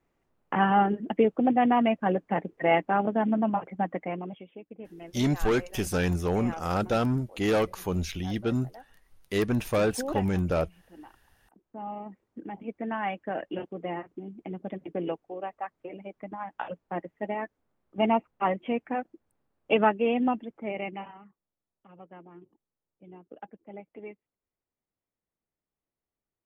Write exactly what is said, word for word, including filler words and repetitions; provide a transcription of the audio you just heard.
Ähm, අපි ඔක්කොම දන්නා මේ කලුත් චරිත්‍රයක් අවගන්නම මට මතකයි මම ශිෂ්‍යෙක් Ihm folgte sein Sohn Adam Georg von Schlieben, ebenfalls Kommandant. So, මට හිතෙනවා ඒක ලොකු දෙයක් නේ. එනකොට මේක ලොකු රටක් කියලා හිතෙනවා අලුත් පරිසරයක් වෙනස් කල්චර් එකක් ඒ වගේම අපිට තේරෙන අවගමන් වෙන අපේ කලෙක්ටිව්